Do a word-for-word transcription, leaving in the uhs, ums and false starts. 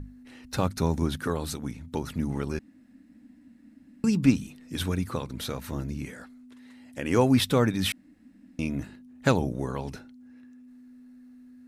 Talked to all those girls that we both knew were lit. Billy B is what he called himself on the air. And he always started his sh**ing, "Hello, world."